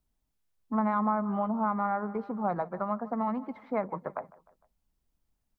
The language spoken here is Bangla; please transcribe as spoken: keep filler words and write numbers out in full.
মানে আমার মনে হয় আমার আরো বেশি ভয় লাগবে। তোমার কাছে আমি অনেক কিছু শেয়ার করতে পারি।